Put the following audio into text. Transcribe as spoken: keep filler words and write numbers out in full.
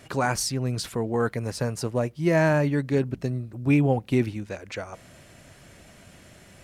glass ceilings for work in the sense of like, yeah, you're good, but then we won't give you that job.